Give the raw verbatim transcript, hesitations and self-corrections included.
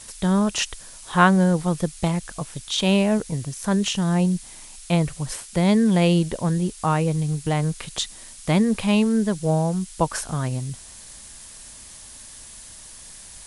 starched, hung over the back of a chair in the sunshine, and was then laid on the ironing blanket. Then came the warm box iron.